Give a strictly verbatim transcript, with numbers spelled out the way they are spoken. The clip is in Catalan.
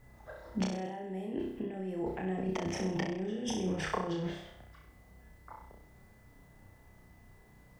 Generalment no viu en hàbitats muntanyosos ni boscosos.